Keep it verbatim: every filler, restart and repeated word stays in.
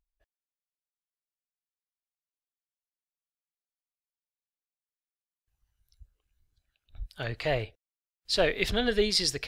Okay, so if none of these is the